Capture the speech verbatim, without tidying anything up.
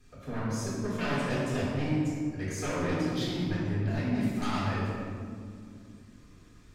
From simplified EdTech needs and accelerates achievement in ninety-five.